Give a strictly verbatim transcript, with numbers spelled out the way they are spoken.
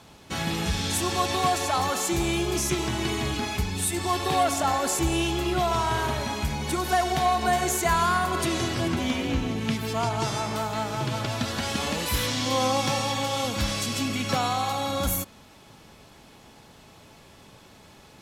数过多少星星，许过多少心愿，就在我们相聚的地方。告诉我，轻轻地告诉